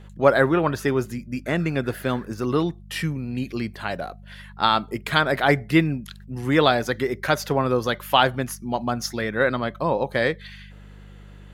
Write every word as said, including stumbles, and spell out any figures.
what I really want to say was the, the ending of the film is a little too neatly tied up. Um, it kind of like I didn't realize like it, it cuts to one of those like five minutes months later, and I'm like, oh, okay.